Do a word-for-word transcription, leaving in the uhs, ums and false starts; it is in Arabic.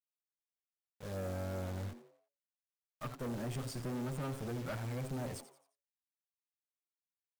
آه، اكتر من اي شخص تاني مثلا، فده بيبقى حاجه اسمها